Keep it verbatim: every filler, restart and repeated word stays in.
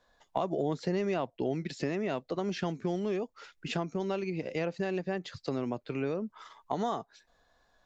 Abi on sene mi yaptı, on bir sene mi yaptı? Adamın şampiyonluğu yok. Bir Şampiyonlar Ligi yarı finaline falan çıktı sanırım, hatırlıyorum. Ama